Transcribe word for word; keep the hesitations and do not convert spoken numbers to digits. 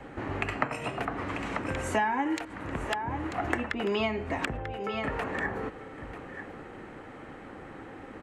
sal, sal y pimienta, pimienta.